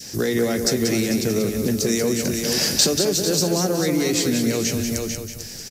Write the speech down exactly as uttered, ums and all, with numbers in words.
radioactivity into the into the ocean. So there's there's a lot of radiation in the ocean.